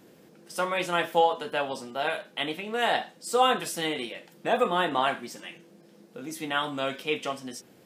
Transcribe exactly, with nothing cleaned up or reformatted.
For some reason I thought that there wasn't there anything there, so I'm just an idiot. Never mind my reasoning. But at least we now know Cave Johnson is